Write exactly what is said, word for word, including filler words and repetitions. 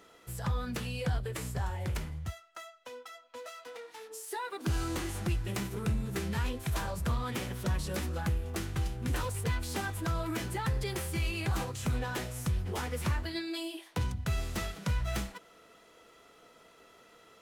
On the other side, server blues sweeping through the night, files gone in a flash of light. No snapshots, no redundancy, all true nights. Why this happened to me?